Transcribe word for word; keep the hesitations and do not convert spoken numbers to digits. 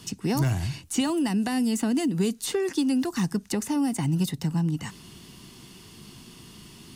지고요. 네. 지역 난방에서는 외출 기능도 가급적 사용하지 않는 게 좋다고 합니다.